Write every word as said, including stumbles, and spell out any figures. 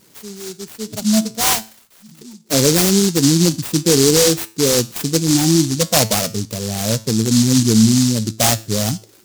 τη πραγματικά. Εγώ για να είμαι ταινίες με τους σούπερ ήρωες και τους σούπερ δυνάμεις δεν τα πάω πάρα πολύ καλά. Έχω λίγο μια γεννή αντιπάθεια.